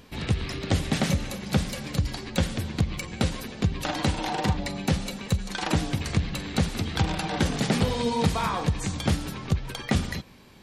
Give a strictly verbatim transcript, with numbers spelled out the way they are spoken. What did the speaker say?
Move out.